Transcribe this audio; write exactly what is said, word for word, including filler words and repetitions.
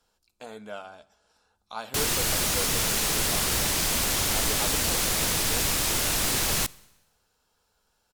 And uh, I heard like